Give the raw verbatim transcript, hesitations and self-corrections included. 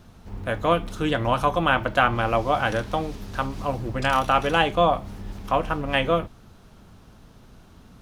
แต่ก็คืออย่างน้อยเขาก็มาประจำมาเราก็อาจจะต้องทำเอาหูไปนาเอาตาไปไล่ก็เขาทำยังไงก็